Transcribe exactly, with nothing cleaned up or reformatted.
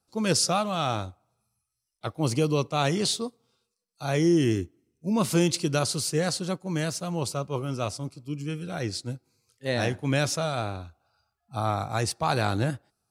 começaram a, a conseguir adotar isso, aí uma frente que dá sucesso já começa a mostrar para a organização que tudo devia virar isso, né? É. Aí começa a, a, a espalhar, né?